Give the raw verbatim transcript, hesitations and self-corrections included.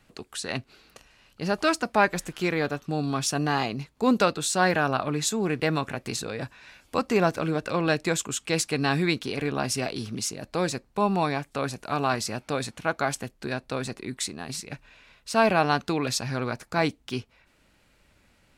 Ja sä tuosta paikasta kirjoitat muun muassa näin. Kuntoutussairaala oli suuri demokratisoija. Potilaat olivat olleet joskus keskenään hyvinkin erilaisia ihmisiä. Toiset pomoja, toiset alaisia, toiset rakastettuja, toiset yksinäisiä. Sairaalaan tullessa he olivat kaikki